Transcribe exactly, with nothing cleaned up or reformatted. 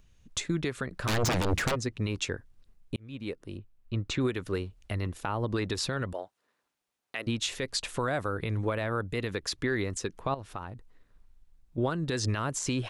Two different kinds of intrinsic nature, immediately, intuitively, and infallibly discernible, and each fixed forever in whatever bit of experience it qualified. One does not see